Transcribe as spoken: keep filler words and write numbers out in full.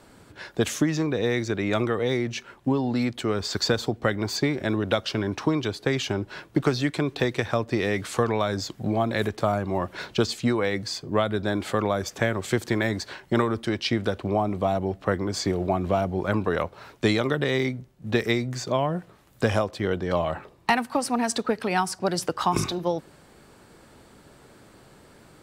that freezing the eggs at a younger age will lead to a successful pregnancy and reduction in twin gestation, because you can take a healthy egg, fertilize one at a time or just few eggs rather than fertilize ten or fifteen eggs in order to achieve that one viable pregnancy or one viable embryo. The younger the, egg, the eggs are, the healthier they are. And of course one has to quickly ask, what is the cost involved?